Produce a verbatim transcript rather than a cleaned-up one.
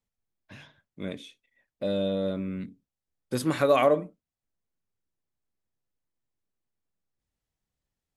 ماشي. أم... تسمع حاجة عربي؟